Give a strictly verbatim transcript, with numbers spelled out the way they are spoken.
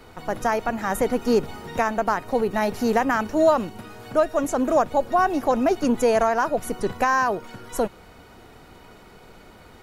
ปัจจัยปัญหาเศรษฐกิจการระบาดโควิด สิบเก้า และน้ำท่วมโดยผลสำรวจพบว่ามีคนไม่กินเจร้อยละ หกสิบจุดเก้า ส่วน